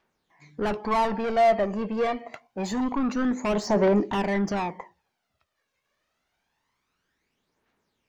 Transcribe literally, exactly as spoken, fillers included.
L'actual vila de Llívia és un conjunt força ben arranjat.